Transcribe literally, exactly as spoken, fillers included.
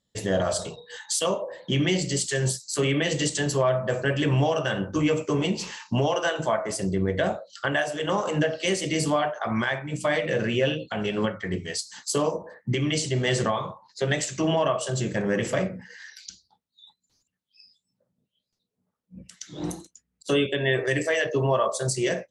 they are asking. So image distance, so image distance was definitely more than two F two means more than forty centimeter. And as we know, in that case, it is what a magnified, real and inverted image. So diminished image wrong. So next two more options you can verify. So you can verify the two more options here.